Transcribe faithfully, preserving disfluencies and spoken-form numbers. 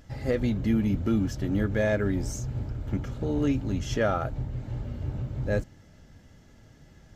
heavy duty boost and your battery's completely shot, that's